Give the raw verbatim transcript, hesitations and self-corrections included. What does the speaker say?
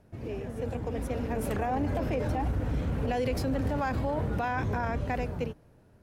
Eh, centros comerciales han cerrado en esta fecha. La Dirección del Trabajo va a caracterizar